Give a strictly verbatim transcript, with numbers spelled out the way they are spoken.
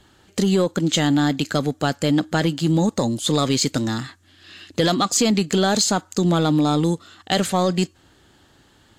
Trio Kencana di Kabupaten Parigi Motong, Sulawesi Tengah. Dalam aksi yang digelar Sabtu malam lalu, Ervaldi